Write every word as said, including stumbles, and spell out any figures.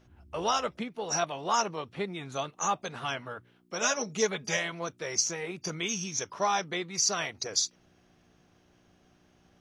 A lot of people have a lot of opinions on Oppenheimer, but I don't give a damn what they say. To me, he's a crybaby scientist.